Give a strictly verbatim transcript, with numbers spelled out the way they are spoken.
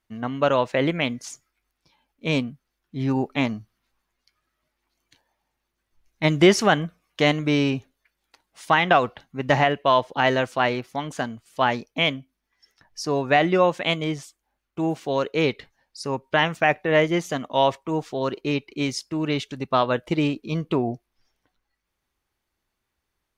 number of elements in U N. And this one can be find out with the help of Euler phi function phi n. So value of n is two forty-eight. So prime factorization of two forty-eight is two raised to the power three into